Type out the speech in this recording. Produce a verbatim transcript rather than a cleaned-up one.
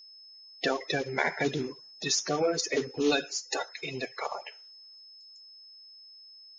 Doctor McAdoo discovers a bullet stuck in the car.